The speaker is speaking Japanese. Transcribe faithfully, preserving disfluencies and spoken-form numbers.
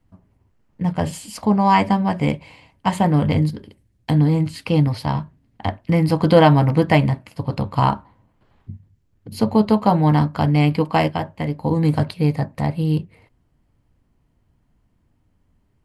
なんか、この間まで朝の連続、あの エヌエイチケー のさ、あ連続ドラマの舞台になったとことか、そことかもなんかね、魚介があったり、こう、海が綺麗だったり、